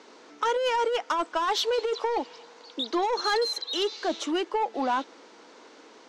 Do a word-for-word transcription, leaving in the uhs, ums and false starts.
अरे अरे आकाश में देखो, दो हंस एक कछुए को उड़ा